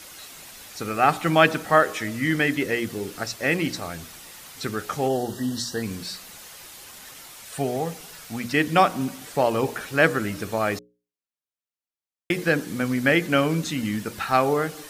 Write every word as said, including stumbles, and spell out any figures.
so that after my departure you may be able at any time to recall these things. For we did not follow cleverly devised when we made known to you the power